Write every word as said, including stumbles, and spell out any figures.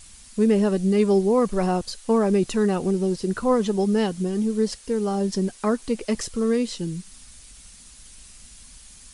We may have a naval war, perhaps, or I may turn out one of those incorrigible madmen who risk their lives in Arctic exploration.